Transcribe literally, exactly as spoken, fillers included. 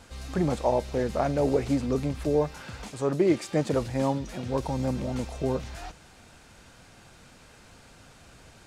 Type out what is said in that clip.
pretty much all players. I know what he's looking for. So to be an extension of him and work on them on the court,